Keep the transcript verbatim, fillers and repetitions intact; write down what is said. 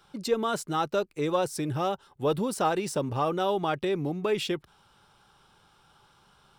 વાણિજ્યમાં સ્નાતક એવા સિન્હા વધુ સારી સંભાવનાઓ માટે મુંબઈ શિફ્ટ